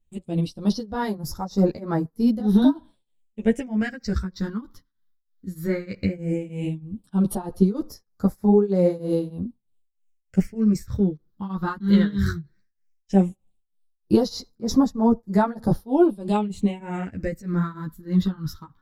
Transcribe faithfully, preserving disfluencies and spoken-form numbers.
ואני משתמשת בה, היא נוסחה של אם איי טי דווקא, שבעצם אומרת שחדשנות זה אה, המצאתיות כפול, אה, כפול מסחור, או הבאת ערך. עכשיו, יש, יש משמעות גם לכפול וגם לשני בעצם הצדדים של הנוסחה.